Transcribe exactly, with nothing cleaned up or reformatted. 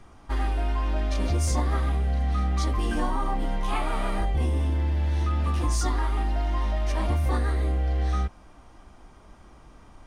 To decide to be all we can be. Look inside, try to find